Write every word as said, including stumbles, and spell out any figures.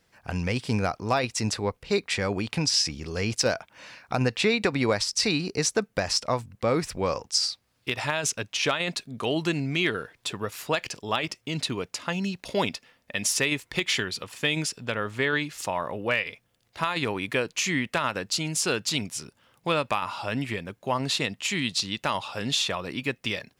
and making that light into a picture we can see later. And the J W S T is the best of both worlds. It has a giant golden mirror to reflect light into a tiny point and save pictures of things that are very far away. 它有一个巨大的金色镜子，为了把很远的光线聚集到很小的一个点，